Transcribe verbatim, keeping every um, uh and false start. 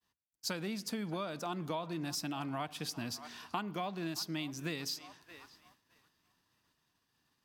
So these two words, ungodliness and unrighteousness, ungodliness means this: